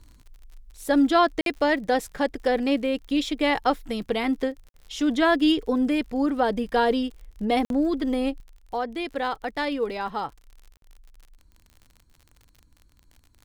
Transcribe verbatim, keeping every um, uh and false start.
समझौते पर दसखत करने दे किश गै हफ्तें परैंत्त, शुजा गी उं'दे पूर्वाधिकारी महमूद ने औह्‌दे परा हटाई ओड़ेआ हा।